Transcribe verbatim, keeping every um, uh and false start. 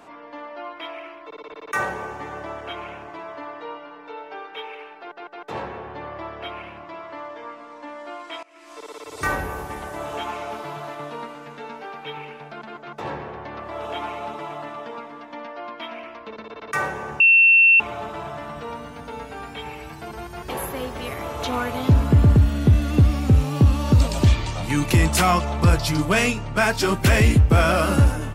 Jordan. You can talk, but you ain't about your paper.